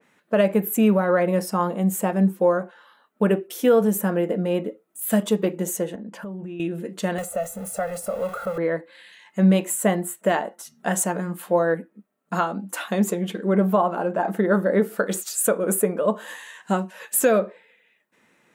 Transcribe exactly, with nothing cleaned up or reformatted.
But I could see why writing a song in seven four would appeal to somebody that made such a big decision to leave Genesis and start a solo career. It makes sense that a seven four um, time signature would evolve out of that for your very first solo single. Um, so